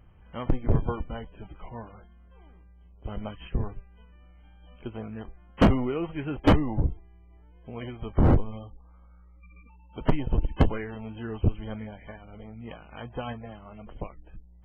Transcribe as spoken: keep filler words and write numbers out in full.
I don't think you revert back to the car, but I'm not sure. Because I never poo. It looks like it says poo. Only because the uh, the P is supposed to be player and the zero is supposed to be something I have. I mean, yeah, I die now and I'm fucked.